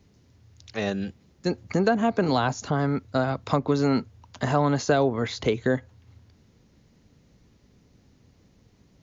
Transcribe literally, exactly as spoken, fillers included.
And didn't, didn't that happen last time uh, Punk was in Hell in a Cell versus Taker?